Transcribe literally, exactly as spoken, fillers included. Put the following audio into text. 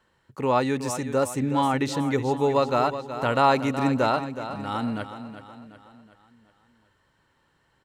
ರು ಆಯೋಜಿಸಿದ್ದ ಸಿನ್ಮಾ ಆಡಿಷನ್ಗೆ ಹೋಗೋವಾಗ ತಡ ಆಗಿದ್ರಿಂದ ನಾನ್